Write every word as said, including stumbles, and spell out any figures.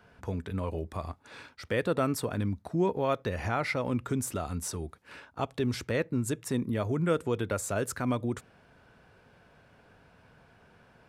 Punkt in Europa. Später dann zu einem Kurort, der Herrscher und Künstler anzog. Ab dem späten siebzehnten Jahrhundert wurde das Salzkammergut